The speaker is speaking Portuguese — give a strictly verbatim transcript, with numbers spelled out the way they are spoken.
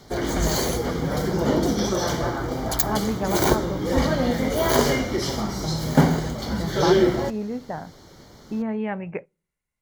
A amiga, ela falou. Já falei pra ele já. E aí, amiga,